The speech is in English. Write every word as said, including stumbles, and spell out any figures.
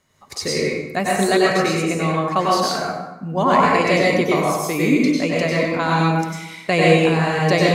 to as celebrities in our culture. Why? They don't give us food. They don't. Um, they uh, don't